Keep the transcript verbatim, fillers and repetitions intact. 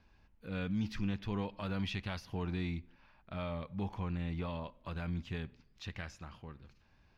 میتونه تو رو آدمی شکست خورده ای بکنه یا آدمی که شکست نخورده.